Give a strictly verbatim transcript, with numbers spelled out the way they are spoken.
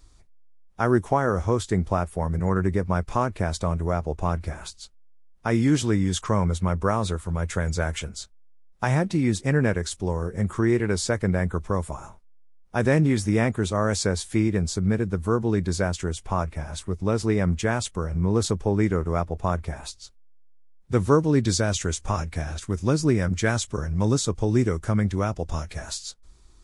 I require a hosting platform in order to get my podcast onto Apple Podcasts. I usually use Chrome as my browser for my transactions. I had to use Internet Explorer and created a second Anchor profile. I then used the Anchor's R S S feed and submitted the Verbally Disastrous podcast with Leslie M. Jasper and Melissa Polito to Apple Podcasts. The Verbally Disastrous podcast with Leslie M. Jasper and Melissa Polito coming to Apple Podcasts.